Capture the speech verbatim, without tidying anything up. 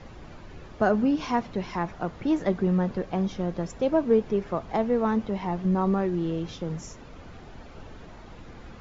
But we have to have a peace agreement to ensure the stability for everyone to have normal relations.